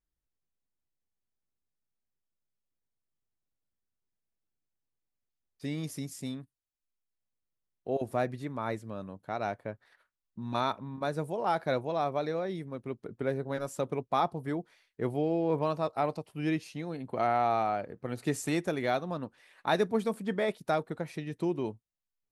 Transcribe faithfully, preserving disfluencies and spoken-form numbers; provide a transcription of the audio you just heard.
Sim, sim, sim. Ô, vibe demais, mano. Caraca. Ma- Mas eu vou lá, cara. Eu vou lá. Valeu aí, mano, pelo- pela recomendação, pelo papo, viu? Eu vou, eu vou anotar, anotar tudo direitinho, em- ah, pra não esquecer, tá ligado, mano? Aí depois dá um feedback, tá? O que eu achei de tudo.